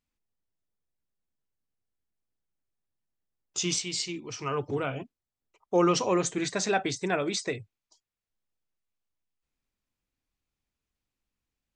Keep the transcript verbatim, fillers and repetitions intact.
Sí, sí, sí, es una locura, ¿eh? O los, o los turistas en la piscina, ¿lo viste?